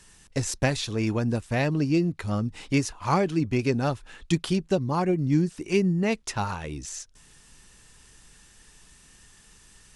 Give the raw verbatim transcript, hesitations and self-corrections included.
especially when the family income is hardly big enough to keep the modern youth in neckties.